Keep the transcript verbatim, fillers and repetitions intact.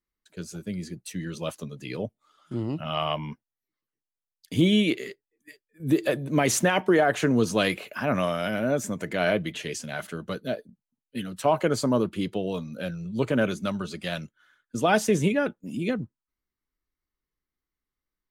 because I think he's got two years left on the deal. Mm-hmm. Um, he, the, my snap reaction was like, I don't know, that's not the guy I'd be chasing after. But, uh, you know, talking to some other people and, and looking at his numbers again, his last season, he got, he got